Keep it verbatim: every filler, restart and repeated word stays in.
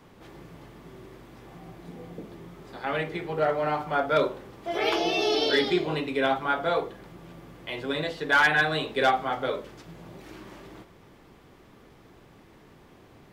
So how many people do I want off my boat? Three. Three people need to get off my boat. Angelina, Shaddai, and Eileen, get off my boat.